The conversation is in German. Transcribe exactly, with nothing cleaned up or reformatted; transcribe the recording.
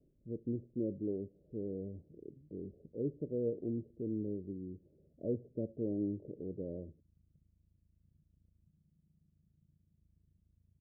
wird nicht mehr bloß äh, durch äußere Umstände wie Ausstattung oder